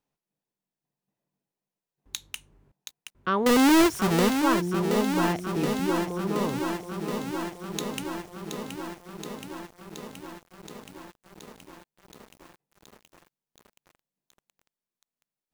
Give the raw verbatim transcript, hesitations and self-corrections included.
Àwọn nọ́ọ̀sì mẹ́fà ni wọ́n gba ẹ̀bí ọmọ náà.